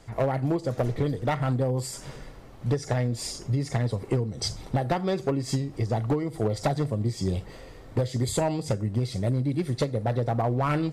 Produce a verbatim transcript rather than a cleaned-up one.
or at most a polyclinic that handles this kinds these kinds of ailments. Like government's policy is that going forward, starting from this year, there should be some segregation. And indeed, if you check the budget, about one